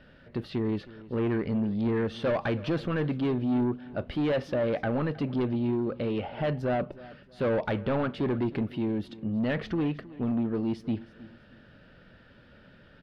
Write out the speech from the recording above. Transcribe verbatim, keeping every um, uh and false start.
series later in the year. So I just wanted to give you a P S A. I wanted to give you a heads up, so I don't want you to be confused. Next week, when we release the